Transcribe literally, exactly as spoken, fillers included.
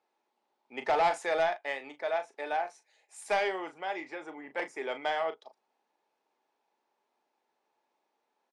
Nicolas Ehlers, euh, Nicolas Ehlers, sérieusement, les Jets de Winnipeg, c'est le meilleur